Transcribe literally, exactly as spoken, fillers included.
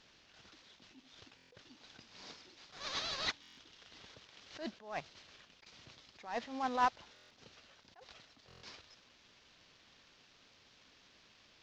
Good boy. Drive in one lap.